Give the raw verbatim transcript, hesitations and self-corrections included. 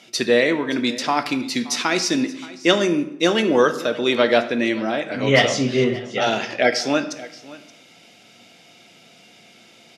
Today, we're going to be talking to Tyson Illing, Illingworth. I believe I got the name right. I hope yes, so. you did. Yeah. Uh, excellent.